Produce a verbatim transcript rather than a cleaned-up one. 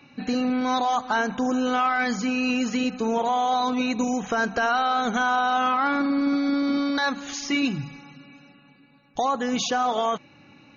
امرأة العزيز تراود فتاها عن نفسه قد شغف